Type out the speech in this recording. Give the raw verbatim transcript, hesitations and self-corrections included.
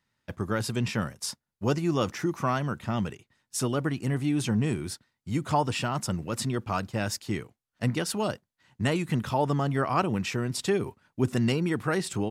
At Progressive Insurance, whether you love true crime or comedy, celebrity interviews or news, you call the shots on what's in your podcast queue. And guess what? Now you can call them on your auto insurance too with the Name Your Price tool